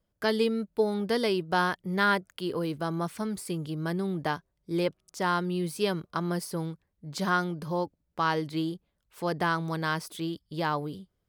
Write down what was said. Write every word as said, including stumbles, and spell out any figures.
ꯀꯥꯂꯤꯝꯄꯣꯡꯗ ꯂꯩꯕ ꯅꯥꯠꯀꯤ ꯑꯣꯏꯕ ꯃꯐꯝꯁꯤꯡꯒꯤ ꯃꯅꯨꯡꯗ ꯂꯦꯞꯆꯥ ꯃ꯭ꯌꯨꯖꯤꯌꯝ ꯑꯃꯁꯨꯡ ꯓꯥꯡ ꯙꯣꯛ ꯄꯥꯜꯔꯤ ꯐꯣꯗꯥꯡ ꯃꯣꯅꯥꯁꯇ꯭ꯔꯤ ꯌꯥꯎꯏ꯫